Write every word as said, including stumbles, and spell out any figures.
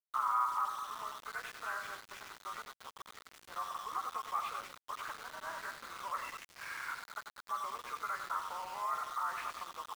A, a môj teda si praje, že to, že to, že to, že to, že to vaše, počkaj, ne, ne, ne, že to zvolí. Tak ma donúčil teda ísť na pohovor a išla som do